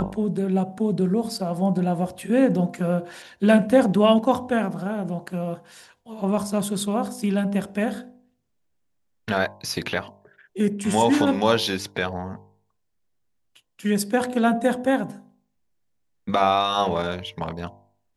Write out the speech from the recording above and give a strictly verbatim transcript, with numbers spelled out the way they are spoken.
peau de la peau de l'ours avant de l'avoir tué. Donc euh, l'Inter doit encore perdre, hein. Donc euh, on va voir ça ce soir si l'Inter perd. Ouais, c'est clair. Et tu Moi, au suis fond de là, moi, j'espère, hein. tu espères que l'Inter perde. Bah ouais, j'aimerais bien.